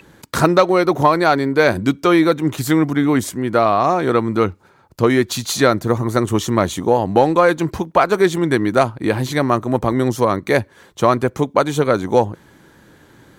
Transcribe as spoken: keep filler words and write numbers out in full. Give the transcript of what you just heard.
간다고 해도 과언이 아닌데 늦더위가 좀 기승을 부리고 있습니다. 여러분들 더위에 지치지 않도록 항상 조심하시고 뭔가에 좀 푹 빠져 계시면 됩니다. 이 한 시간만큼은 박명수와 함께 저한테 푹 빠지셔가지고